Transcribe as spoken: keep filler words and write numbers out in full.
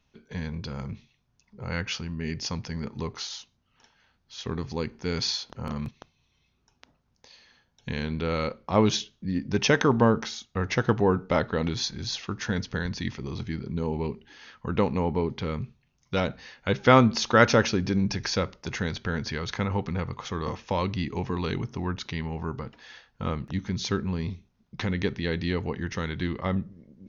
and um, I actually made something that looks sort of like this. Um, and uh, I was the checker marks or checkerboard background is is for transparency. For those of you that know about or don't know about um, that, I found Scratch actually didn't accept the transparency. I was kind of hoping to have a sort of a foggy overlay with the words game over, but um, you can certainly kind of get the idea of what you're trying to do. I'm